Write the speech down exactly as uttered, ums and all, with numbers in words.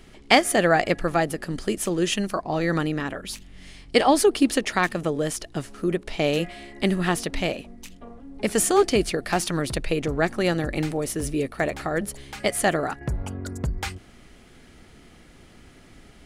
Etc. It provides a complete solution for all your money matters. It also keeps a track of the list of who to pay and who has to pay. It facilitates your customers to pay directly on their invoices via credit cards, et cetera.